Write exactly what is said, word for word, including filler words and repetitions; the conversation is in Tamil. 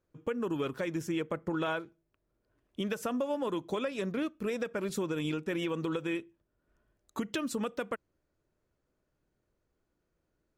பெண் ஒருவர் கைது செய்யப்பட்டுள்ளார். இந்த சம்பவம் ஒரு கொலை என்று பிரேத பரிசோதனையில் தெரிய வந்துள்ளது. குற்றம் சுமத்தப்பட்ட